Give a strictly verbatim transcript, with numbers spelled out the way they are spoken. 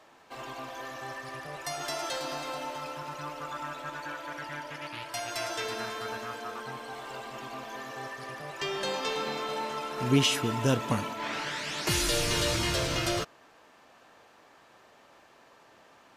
विश्व दर्पण।